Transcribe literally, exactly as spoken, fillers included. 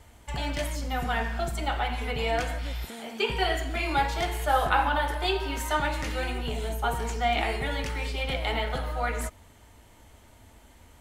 And just to know when I'm posting up my new videos. I think that is pretty much it, so I want to thank you so much for joining me in this lesson today. I really appreciate it, and I look forward to seeing you.